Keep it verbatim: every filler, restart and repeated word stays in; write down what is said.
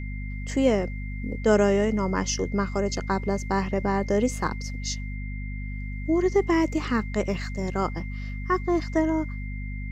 توی دارایی‌های نامشروط مخارج قبل از بهره برداری ثبت میشه. مورد بعدی حق اختراع. حق اختراع